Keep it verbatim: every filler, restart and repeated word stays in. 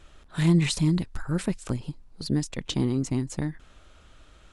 "I understand it perfectly," was Mister Channing's answer.